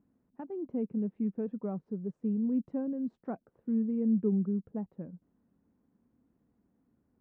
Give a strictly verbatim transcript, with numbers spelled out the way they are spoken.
Having taken a few photographs of the scene, we turn and struck through the Ndungu Plateau.